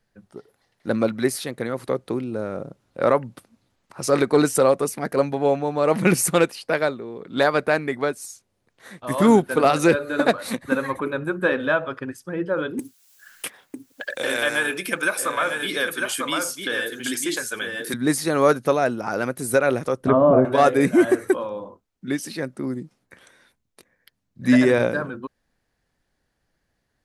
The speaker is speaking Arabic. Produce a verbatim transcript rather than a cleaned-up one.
لما البلاي ستيشن كان يقف وتقعد تقول آه، يا رب حصل لي كل الصلوات اسمع كلام بابا وماما يا رب الاسطوانه تشتغل واللعبه تهنج بس اه ده, تتوب ده في لما ده, لحظتها. ده لما ده لما كنا بنبدأ اللعبة كان اسمها ايه اللعبة دي؟ انا دي كانت بتحصل معايا في بي في مش في بيس في في البلاي ستيشن زمان. في البلاي ستيشن ويقعد يطلع العلامات الزرقاء اللي هتقعد تلف اه حوالين بعض دي. عارف اه. بلاي ستيشن اتنين دي لا دي انا جبتها آه، من